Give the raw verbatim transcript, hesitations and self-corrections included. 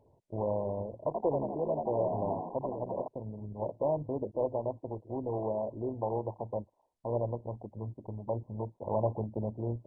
واكتر من كده انت لما تحب الحاجه اكتر من وقتها انت تبدا تراجع نفسك وتقول هو ليه الموضوع ده حصل. هو انا مثلا كنت بمسك الموبايل في النص، او انا كنت ناسيه